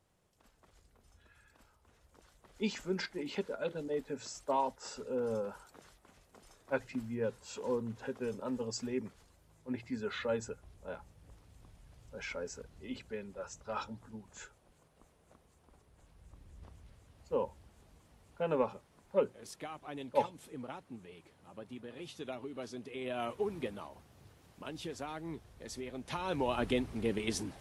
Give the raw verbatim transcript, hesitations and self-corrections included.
Ich wünschte, ich hätte Alternative Start äh, aktiviert und hätte ein anderes Leben. Und nicht diese Scheiße. Naja. Das ist scheiße. Ich bin das Drachenblut. So. Keine Wache. Toll. Es gab einen Och. Kampf im Rattenweg, aber die Berichte darüber sind eher ungenau. Manche sagen, es wären Thalmor-Agenten gewesen.